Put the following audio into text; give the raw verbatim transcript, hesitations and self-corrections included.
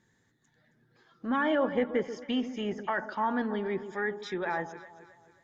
"Myohippus" species are commonly referred to as